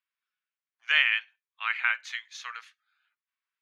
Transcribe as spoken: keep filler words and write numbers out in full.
then I had to sort of